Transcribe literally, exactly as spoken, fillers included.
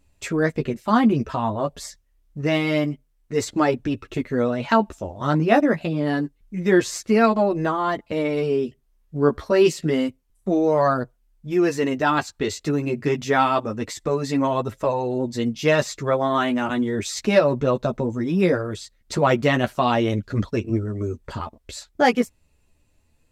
terrific at finding polyps, then this might be particularly helpful. On the other hand, there's still not a replacement for you as an endoscopist doing a good job of exposing all the folds and just relying on your skill built up over years to identify and completely remove polyps. Like it's